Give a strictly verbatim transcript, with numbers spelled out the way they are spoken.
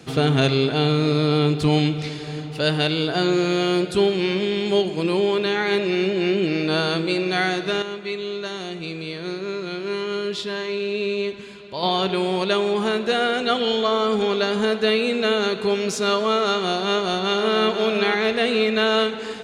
فهل أنتم فهل أنتم مغنون عنا من عذاب الله من شيء قالوا لو هدانا الله لهديناكم سواء علينا